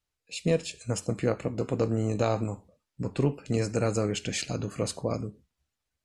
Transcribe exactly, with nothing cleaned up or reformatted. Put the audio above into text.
"Śmierć nastąpiła prawdopodobnie niedawno, bo trup nie zdradzał jeszcze śladów rozkładu."